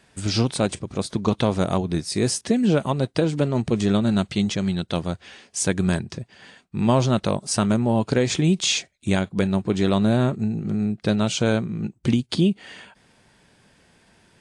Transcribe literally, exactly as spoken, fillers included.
wrzucać po prostu gotowe audycje, z tym, że one też będą podzielone na pięciominutowe segmenty. Można to samemu określić, jak będą podzielone te nasze pliki.